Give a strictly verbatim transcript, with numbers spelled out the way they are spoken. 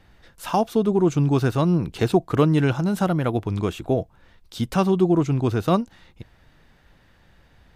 사업소득으로 준 곳에선 계속 그런 일을 하는 사람이라고 본 것이고 기타 소득으로 준 곳에선